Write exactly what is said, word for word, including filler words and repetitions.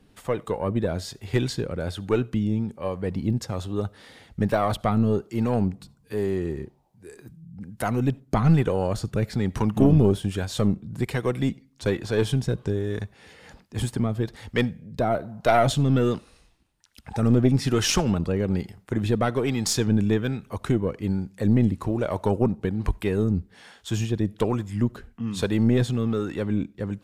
folk går op i deres helse og deres well-being og hvad de indtager osv., men der er også bare noget enormt, øh, der er noget lidt barnligt over også at drikke sådan en på en god mm. måde, synes jeg, som det kan jeg godt lide, så, så jeg synes, at øh, jeg synes, det er meget fedt. Men der, der er også noget med, der er noget med, hvilken situation man drikker den i. Fordi hvis jeg bare går ind i en seven eleven og køber en almindelig cola og går rundt med den på gaden, så synes jeg, det er et dårligt look. Mm. Så det er mere sådan noget med, jeg vil, jeg vil